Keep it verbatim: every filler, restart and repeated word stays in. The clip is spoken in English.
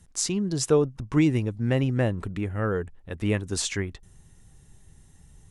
It seemed as though the breathing of many men could be heard at the end of the street.